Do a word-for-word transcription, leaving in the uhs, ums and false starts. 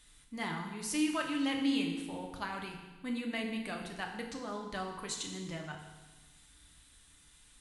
Now you see what you let me in for, Cloudy, when you made me go to that little old dull Christian Endeavour.